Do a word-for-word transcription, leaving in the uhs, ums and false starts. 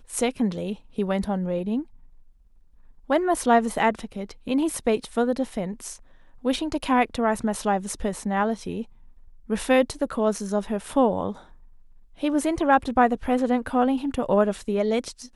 Secondly, he went on reading, when Maslova's advocate, in his speech for the defence, wishing to characterize Maslova's personality, referred to the causes of her fall, he was interrupted by the president calling him to order for the alleged